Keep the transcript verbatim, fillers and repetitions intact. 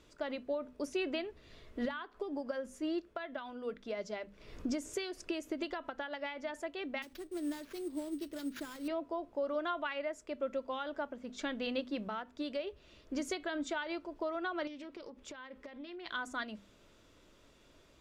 उसका रिपोर्ट उसी दिन रात को गूगल शीट पर डाउनलोड किया जाए, जिससे उसकी स्थिति का पता लगाया जा सके। बैठक में नर्सिंग होम के कर्मचारियों को कोरोना वायरस के प्रोटोकॉल का प्रशिक्षण देने की बात की गई, जिससे कर्मचारियों को कोरोना मरीजों के उपचार करने में आसानी